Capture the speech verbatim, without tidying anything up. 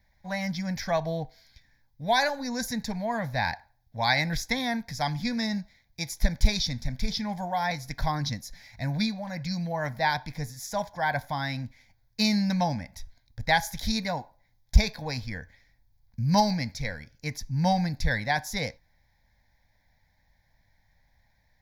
land you in trouble. Why don't we listen to more of that? Well, I understand, because I'm human. It's temptation. Temptation overrides the conscience. And we want to do more of that because it's self-gratifying in the moment. But that's the keynote takeaway here. Momentary. It's momentary. That's it.